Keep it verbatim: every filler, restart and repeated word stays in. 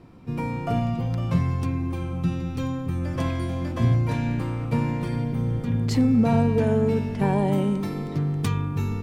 Tomorrow time